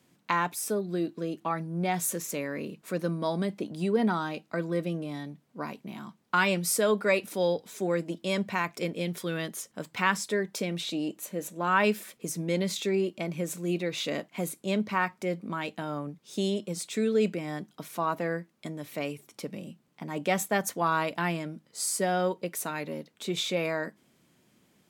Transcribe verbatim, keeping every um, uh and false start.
absolutely are necessary for the moment that you and I are living in right now. I am so grateful for the impact and influence of Pastor Tim Sheets. His life, his ministry, and his leadership has impacted my own. He has truly been a father in the faith to me. And I guess that's why I am so excited to share